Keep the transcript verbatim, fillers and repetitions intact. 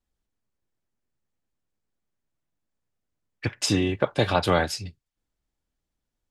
그치, 카페 가줘야지.